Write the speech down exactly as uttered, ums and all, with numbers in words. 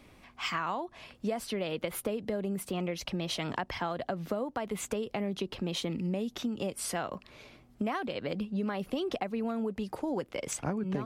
How? Yesterday, the State Building Standards Commission upheld a vote by the State Energy Commission making it so. Now, David, you might think everyone would be cool with this. I would Not